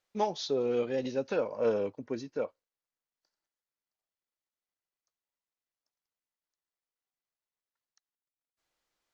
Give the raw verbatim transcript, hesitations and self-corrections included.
immense euh, réalisateur, euh, compositeur.